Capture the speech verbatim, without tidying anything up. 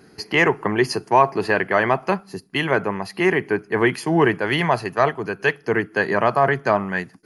keerukam lihtsalt vaatluse järgi aimata, sest pilved on maskeeritud ja võiks uurida viimaseid välgudetektorite ja radarite andmeid.